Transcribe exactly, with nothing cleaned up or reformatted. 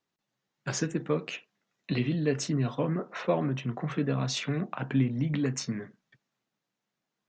À cette époque, les villes latines et Rome forment une confédération appelée Ligue latine.